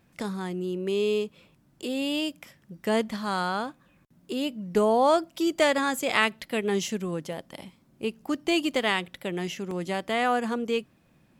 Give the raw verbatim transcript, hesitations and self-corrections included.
कहानी में एक गधा एक डॉग की तरह से एक्ट करना शुरू हो जाता है, एक कुत्ते की तरह एक्ट करना शुरू हो जाता है और हम देख